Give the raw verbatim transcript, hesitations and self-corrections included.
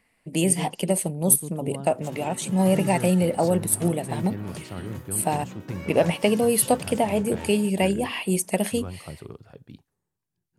بيزهق كده في النص، ما بيقدر ما بيعرفش ان هو يرجع تاني للاول بسهوله، فاهمه؟ 那天晚上用标准数定 فبيبقى 价， محتاج ان هو 才 يستوب 可 كده 以 عادي، 达 اوكي 成交易。 يريح 一 يسترخي 万块左右台币。